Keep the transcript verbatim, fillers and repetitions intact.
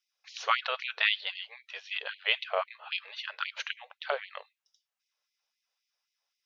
Zwei Drittel derjenigen, die Sie erwähnt haben, haben nicht an der Abstimmung teilgenommen.